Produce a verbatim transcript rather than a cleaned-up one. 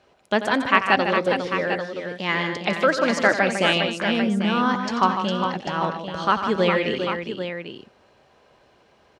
Let's unpack that a little bit here. And I first want to start by saying I am not talking about popularity.